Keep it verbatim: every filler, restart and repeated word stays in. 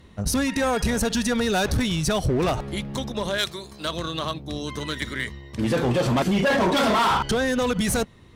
所以第二天才直接没来，退隐江湖了。一刻も早くナゴルの犯行を止めてくれ。你在狗叫什么？你在狗叫什么？转眼到了比赛。